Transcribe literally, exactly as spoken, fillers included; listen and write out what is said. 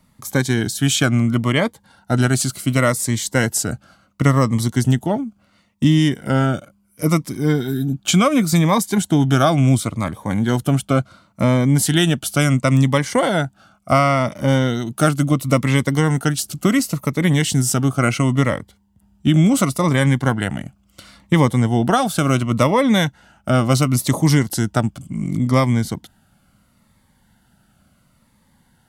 кстати, священным для бурят, а для Российской Федерации считается природным заказником. И э, этот э, чиновник занимался тем, что убирал мусор на Ольхоне. Дело в том, что э, население постоянно там небольшое, а э, каждый год туда приезжает огромное количество туристов, которые не очень за собой хорошо убирают. И мусор стал реальной проблемой. И вот он его убрал, все вроде бы довольны, э, в особенности хужирцы, там главные, собственно.